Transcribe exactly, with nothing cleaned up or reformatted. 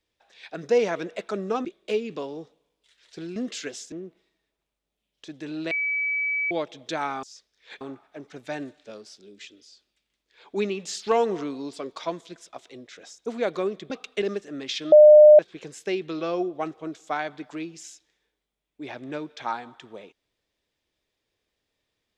And they have an economic able to interesting to delay, water down, and prevent those solutions. We need strong rules on conflicts of interest. If we are going to limit emissions, that we can stay below one point five degrees, we have no time to wait.